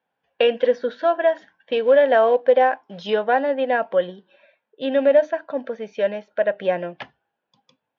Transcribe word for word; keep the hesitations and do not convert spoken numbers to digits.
Entre sus obras figura la ópera Giovanna di Napoli y numerosas composiciones para piano.